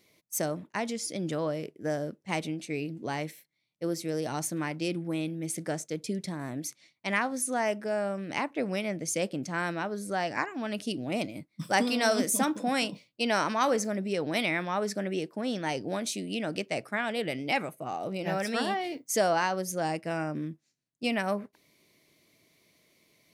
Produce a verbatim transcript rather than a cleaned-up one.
So I just enjoyed the pageantry life. It was really awesome. I did win Miss Augusta two times. And I was like, um, after winning the second time, I was like, I don't want to keep winning. Like, you know, at some point, you know, I'm always going to be a winner. I'm always going to be a queen. Like, once you, you know, get that crown, it'll never fall. You know That's what I mean? Right. So I was like, um, you know,